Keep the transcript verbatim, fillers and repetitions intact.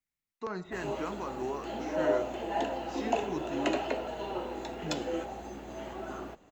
断线卷管螺是新腹足目。